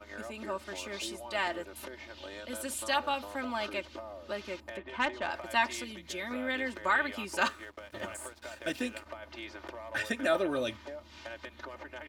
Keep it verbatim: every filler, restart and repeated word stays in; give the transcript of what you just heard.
You think, oh, for sure she's dead. It's, it's a step up from like a like a the ketchup. It's actually Jeremy Renner's barbecue sauce. Yes. I think I think now that we're like